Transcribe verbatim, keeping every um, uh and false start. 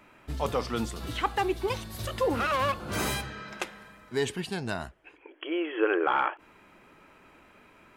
Otto Schlünzel. Ich habe damit nichts zu tun. Hallo? Wer spricht denn da? Gisela.